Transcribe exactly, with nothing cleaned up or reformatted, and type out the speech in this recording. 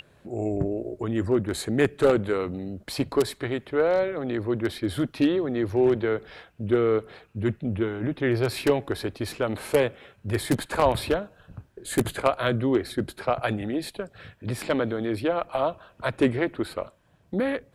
au, au niveau de ses méthodes euh, psychospirituelles, au niveau de ses outils, au niveau de, de, de, de l'utilisation que cet islam fait des substrats anciens, substrats hindous et substrats animistes. L'islam indonésien a intégré tout ça. Mais